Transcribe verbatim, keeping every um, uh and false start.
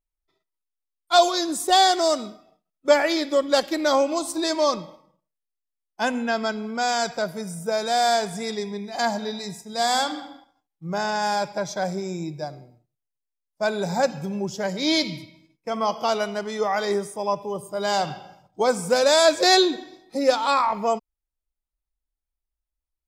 أو إنسان بعيد لكنه مسلم، أن من مات في الزلازل من أهل الإسلام مات شهيدا، فالهدم شهيد كما قال النبي عليه الصلاة والسلام، والزلازل هي أعظم